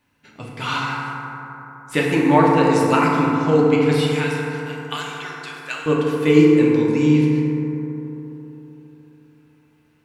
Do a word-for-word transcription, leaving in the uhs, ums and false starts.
of God. See, I think Martha is lacking hope because she has an underdeveloped faith and belief